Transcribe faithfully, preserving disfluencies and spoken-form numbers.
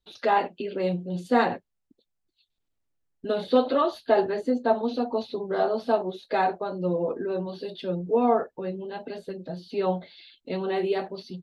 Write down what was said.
buscar y reemplazar. Nosotros tal vez estamos acostumbrados a buscar cuando lo hemos hecho en Word o en una presentación, en una diapositiva.